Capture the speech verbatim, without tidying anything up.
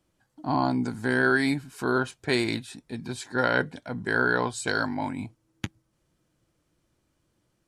On the very first page it described a burial ceremony.